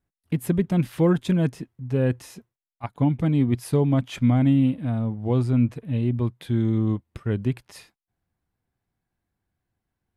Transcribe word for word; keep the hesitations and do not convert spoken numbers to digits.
it's a bit unfortunate that a company with so much money uh, wasn't able to predict